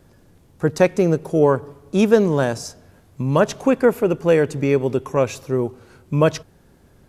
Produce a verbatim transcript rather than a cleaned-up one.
protecting the core even less, much quicker for the player to be able to crush through, much